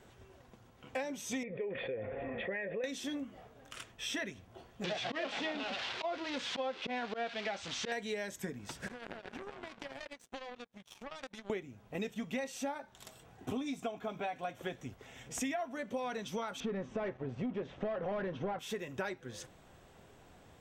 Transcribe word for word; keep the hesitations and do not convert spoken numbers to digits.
M C Dusa. Translation? Shitty. Description? Ugly as fuck, can't rap, and got some shaggy ass titties. You will make your head explode if you try to be witty. And if you get shot, please don't come back like fifty. See, I rip hard and drop shit in ciphers. You just fart hard and drop shit in diapers.